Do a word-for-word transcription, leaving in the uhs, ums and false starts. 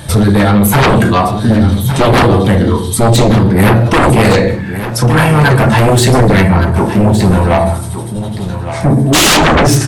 それであの最後とか情報だったけど、そのチームでやっていて、そこら辺はなんか対応してくるんじゃないかなと思ってるのが。